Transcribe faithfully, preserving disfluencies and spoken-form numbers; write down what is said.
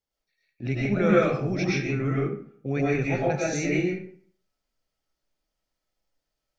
Les couleurs rouge et bleu ont été remplacées